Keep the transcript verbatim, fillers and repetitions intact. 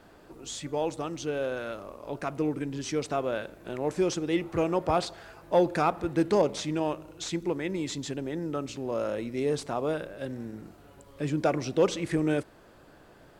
Si vols, doncs, eh, el cap de l'organització estava en l'Orfeó de Sabadell, però no pas el cap de tot, sinó simplement i sincerament doncs, la idea estava en ajuntar-nos a tots i fer una